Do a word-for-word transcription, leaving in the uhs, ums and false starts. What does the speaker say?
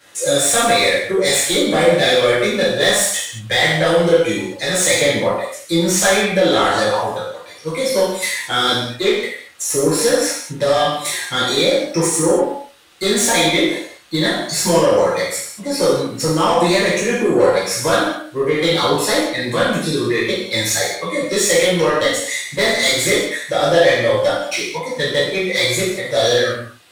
uh, some air to escape by diverting the rest back down the tube and a second vortex inside the larger outer vortex. Okay, so uh, it forces the uh, air to flow inside it in a smaller vortex. Okay, so, so now we have actually two vortex, one rotating outside and one which is rotating inside. Okay, this second vortex then exit the other end of the tube. Okay, then, then it exits at the other